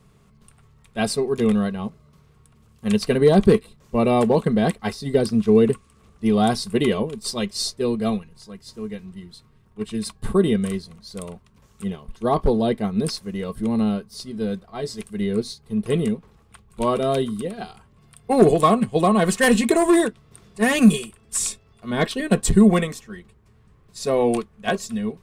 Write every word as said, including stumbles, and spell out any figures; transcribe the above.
That's what we're doing right now. And it's going to be epic. But uh, welcome back. I see you guys enjoyed the last video. It's like still going. It's like still getting views, which is pretty amazing. So, you know, drop a like on this video if you want to see the Isaac videos continue. But, uh, yeah. Oh, hold on. Hold on. I have a strategy. Get over here. Dang it. I'm actually on a two winning streak. So, that's new.